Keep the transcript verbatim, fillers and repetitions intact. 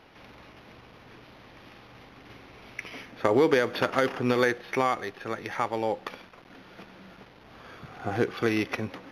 So I will be able to open the lid slightly to let you have a look. Hopefully you can